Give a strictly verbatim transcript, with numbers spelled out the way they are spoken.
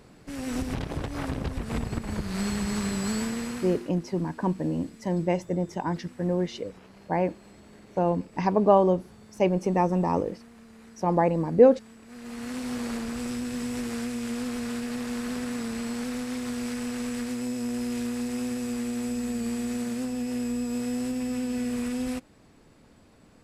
it into my company, to invest it into entrepreneurship, right? So I have a goal of saving ten thousand dollars. So I'm writing my bill.